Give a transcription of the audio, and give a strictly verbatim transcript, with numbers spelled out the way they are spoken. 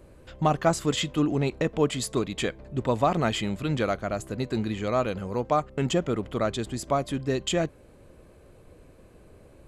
marca sfârșitul unei epoci istorice. După Varna și înfrângerea care a stârnit îngrijorare în Europa, începe ruptura acestui spațiu de ceea